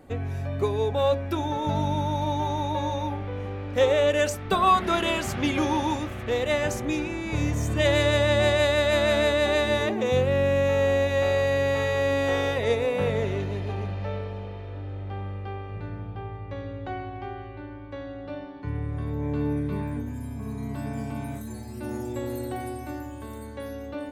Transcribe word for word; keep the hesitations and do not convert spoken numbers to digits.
como tú. Eres todo, eres mi luz, eres mi ser.